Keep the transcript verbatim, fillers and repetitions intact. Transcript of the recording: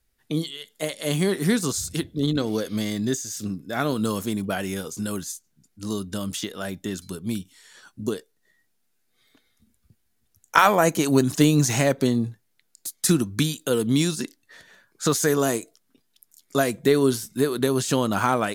And, and here, here's a, you know what, man, this is some, I don't know if anybody else noticed little dumb shit like this, but me, but I like it when things happen to the beat of the music. So say like, like they was, they, they was showing a highlight